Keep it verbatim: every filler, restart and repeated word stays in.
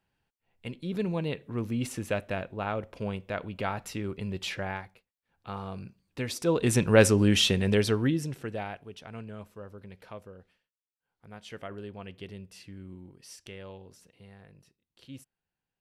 And even when it releases at that loud point that we got to in the track, um, there still isn't resolution. And there's a reason for that, which I don't know if we're ever going to cover. I'm not sure if I really want to get into scales and keys.